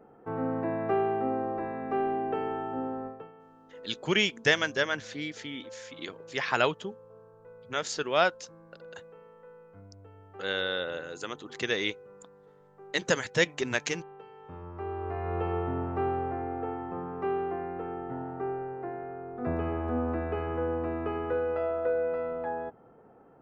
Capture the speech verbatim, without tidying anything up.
الكوري دايما دايما في في في في حلاوته، في نفس الوقت آه زي ما تقول كده ايه، انت محتاج انك انت